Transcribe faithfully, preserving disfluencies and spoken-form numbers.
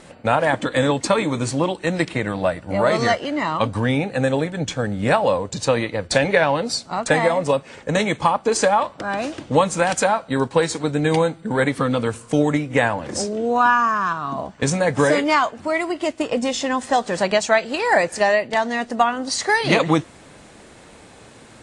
Not after, and it'll tell you with this little indicator light it right will here. Let you know. A green, and then it'll even turn yellow to tell you you have ten gallons, okay. ten gallons left. And then you pop this out. Right. Once that's out, you replace it with the new one. You're ready for another forty gallons. Wow. Isn't that great? So now, where do we get the additional filters? I guess right here. It's got it down there at the bottom of the screen. Yeah, with